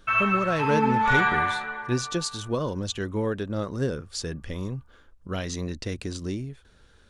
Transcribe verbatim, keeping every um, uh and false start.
"From what I read in the papers, it is just as well Mister Gore did not live," said Payne, rising to take his leave.